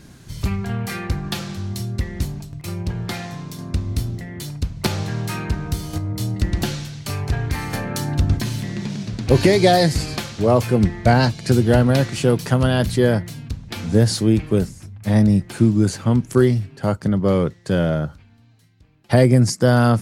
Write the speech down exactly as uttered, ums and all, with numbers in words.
Okay, guys, welcome back to the Grimerica Show. Coming at you this week with Annie Kuglis Humphrey, talking about uh, Hagen stuff,